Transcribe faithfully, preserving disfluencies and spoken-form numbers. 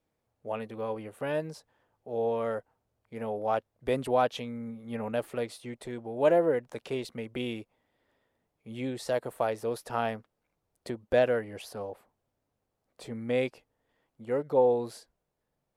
wanting to go out with your friends, or you know, watch binge watching, you know, Netflix, YouTube, or whatever the case may be, you sacrifice those time to better yourself, to make your goals